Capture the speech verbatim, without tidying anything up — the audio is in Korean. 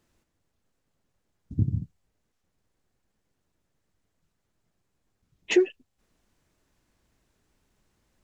춤,